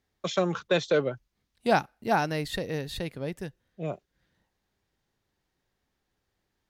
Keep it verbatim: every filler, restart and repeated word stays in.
als ze hem getest hebben. Ja, ja nee, z- uh, zeker weten. Ja.